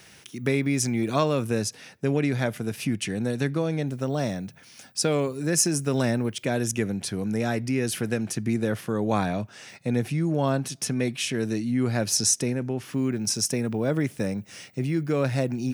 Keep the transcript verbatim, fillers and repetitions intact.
babies and you eat all of this, then what do you have for the future? And they're, they're going into the land. So this is the land which God has given to them. The idea is for them to be there for a while. And if you want to make sure that you have sustainable food and sustainable everything, if you go ahead and eat